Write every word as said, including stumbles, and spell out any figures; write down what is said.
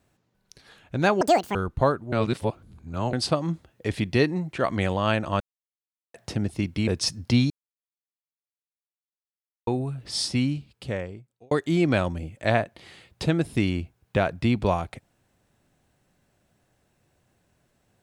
And that will do it for part one. No, and something. If you didn't, drop me a line on Timothy D. That's D O C K, or email me at timothy dot d block